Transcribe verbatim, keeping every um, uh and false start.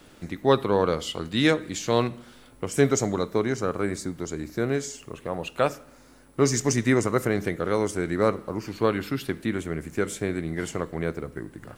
veinticuatro horas al día, y son los centros ambulatorios, la red de institutos de adicciones, los que llamamos C A D, los dispositivos de referencia encargados de derivar a los usuarios susceptibles de beneficiarse del ingreso en la comunidad terapéutica.